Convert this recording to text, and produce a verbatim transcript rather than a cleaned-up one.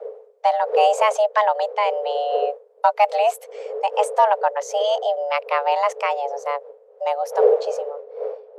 de lo que hice así palomita en mi bucket list, de esto lo conocí y me acabé en las calles, o sea, me gustó muchísimo.